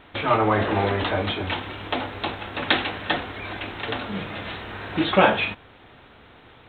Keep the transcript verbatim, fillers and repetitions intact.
Shine away from all the attention. You scratch.